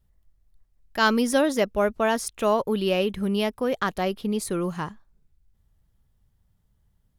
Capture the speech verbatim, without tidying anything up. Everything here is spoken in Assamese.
কামিজৰ জেপৰ পৰা ষ্ট্ৰ উলিয়াই ধুনীয়াকৈ আটাইখিনি চুৰুহা